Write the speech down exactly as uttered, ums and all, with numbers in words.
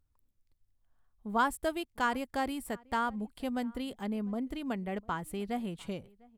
વાસ્તવિક કાર્યકારી સત્તા મુખ્યમંત્રી અને મંત્રીમંડળ પાસે રહે છે.